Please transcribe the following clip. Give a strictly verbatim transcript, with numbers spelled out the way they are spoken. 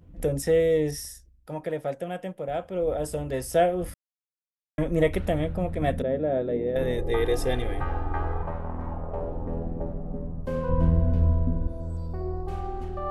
Entonces, como que le falta una temporada, pero hasta donde está, uf, mira que también como que me atrae la, la idea de, de ver ese anime.